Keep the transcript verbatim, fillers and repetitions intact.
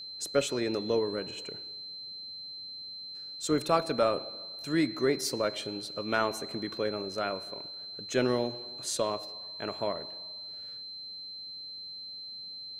especially in the lower register. So we've talked about three great selections of mounts that can be played on the xylophone: a general, a soft, and a hard.